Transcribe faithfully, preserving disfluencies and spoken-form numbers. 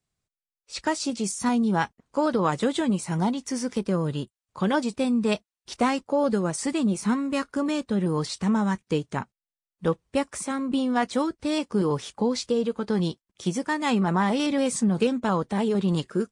しかし実際には高度は徐々に下がり続けており、この時点で機体高度はすでにさんびゃくメートルを下回っていた。ろっぴゃくさん便は超低空を飛行していることに気づかないまま エーエルエス の電波を頼りに空